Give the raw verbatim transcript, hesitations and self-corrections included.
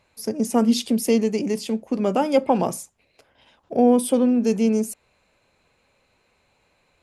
İnsan hiç kimseyle de iletişim kurmadan yapamaz. O sorunlu dediğin